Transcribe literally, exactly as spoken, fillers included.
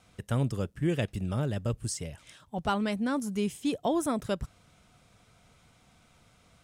étendre plus rapidement la bas poussière. On parle maintenant du défi aux entreprises.